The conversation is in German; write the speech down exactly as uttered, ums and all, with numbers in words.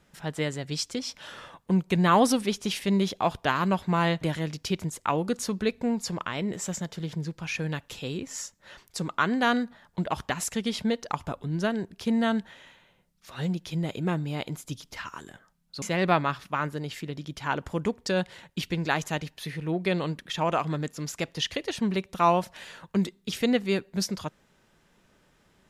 Fall sehr, sehr wichtig. Und genauso wichtig finde ich auch da nochmal der Realität ins Auge zu blicken. Zum einen ist das natürlich ein super schöner Case. Zum anderen, und auch das kriege ich mit, auch bei unseren Kindern, wollen die Kinder immer mehr ins Digitale. So, ich selber mache wahnsinnig viele digitale Produkte. Ich bin gleichzeitig Psychologin und schaue da auch mal mit so einem skeptisch-kritischen Blick drauf. Und ich finde, wir müssen trotzdem